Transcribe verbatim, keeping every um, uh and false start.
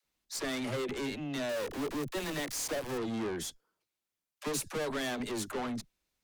saying, hey, in, uh, within the next several years, this program is going to